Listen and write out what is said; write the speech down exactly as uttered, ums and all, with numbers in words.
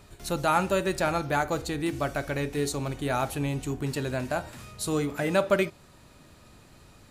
So దాంతో అయితే channel back వచ్చేది, బట్ అక్కడైతే సో మనకి ఆప్షన్ ఏం చూపించలేదంట. సో అయినప్పటికీ